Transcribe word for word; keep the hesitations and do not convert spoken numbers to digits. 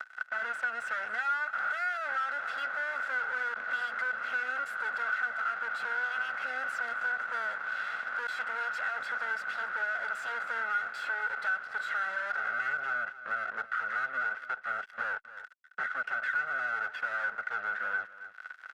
Body service right now, there are a lot of people that would be good parents that don't have the opportunity to be parents, so I think that they should reach out to those people and see if they want to adopt the child. Imagine the, the proverbial slippery slope. If we can terminate a child because of a